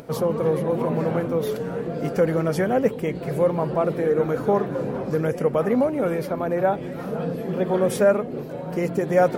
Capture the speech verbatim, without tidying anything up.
Nosotros otros monumentos históricos nacionales que, que forman parte de lo mejor de nuestro patrimonio, de esa manera reconocer que este teatro